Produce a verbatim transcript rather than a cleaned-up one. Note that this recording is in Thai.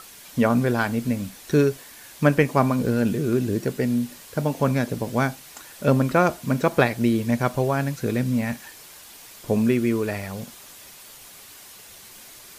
ย้อนเวลานิดนึงคือมันเป็นความบังเอิญหรือหรือจะเป็นถ้าบางคนอาจจะบอกว่าเออมันก็มันก็แปลกดีนะครับเพราะว่าหนังสือเล่มนี้ผมรีวิวแล้ว